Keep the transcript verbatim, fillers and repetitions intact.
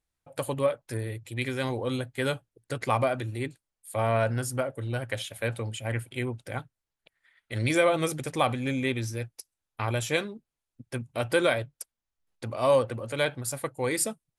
بتاخد وقت كبير زي ما بقول لك كده، بتطلع بقى بالليل، فالناس بقى كلها كشافات ومش عارف ايه وبتاع. الميزة بقى الناس بتطلع بالليل ليه بالذات؟ علشان تبقى طلعت تبقى اه تبقى طلعت مسافة كويسة،